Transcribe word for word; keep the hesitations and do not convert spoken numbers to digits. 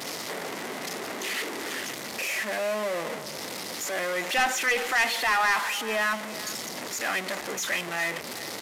Cool. So we've just refreshed our app here. Let's go into full screen mode.